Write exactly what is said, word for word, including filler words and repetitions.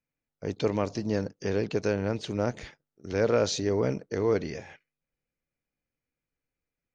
Aitor Martinen erailketaren erantzunak leherrarazi zuen egoera.